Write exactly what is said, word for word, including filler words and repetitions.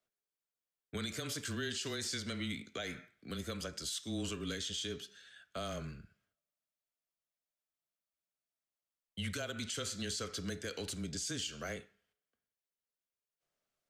when it comes to career choices, maybe like when it comes like to schools or relationships, um, you got to be trusting yourself to make that ultimate decision, right?